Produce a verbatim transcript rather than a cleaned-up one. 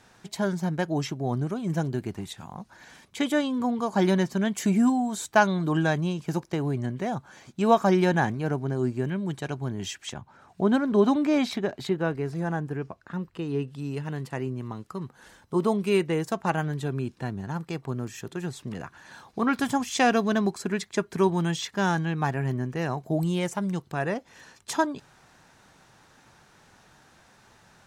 천삼백오십오 원으로 인상되게 되죠. 최저임금과 관련해서는 주휴수당 논란이 계속되고 있는데요. 이와 관련한 여러분의 의견을 문자로 보내주십시오. 오늘은 노동계의 시각, 시각에서 현안들을 함께 얘기하는 자리인 만큼 노동계에 대해서 바라는 점이 있다면 함께 보내주셔도 좋습니다. 오늘도 청취자 여러분의 목소리를 직접 들어보는 시간을 마련했는데요. 공이 삼육팔 천이